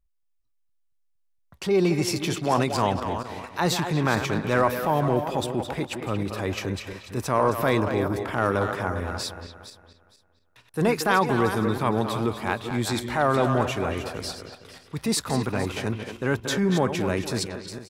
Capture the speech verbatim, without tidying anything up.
Clearly, this is just one example. As you can imagine, there are far more possible pitch permutations that are available with parallel carriers. The next algorithm that I want to look at uses parallel modulators. With this combination, there are two modulators